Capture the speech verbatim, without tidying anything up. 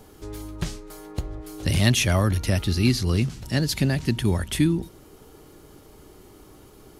The hand shower detaches easily and is connected to our two